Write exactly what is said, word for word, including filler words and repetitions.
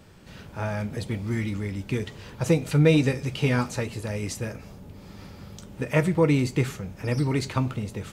um, has been really, really good. I think for me that the key outtake today is that that everybody is different and everybody's company is different.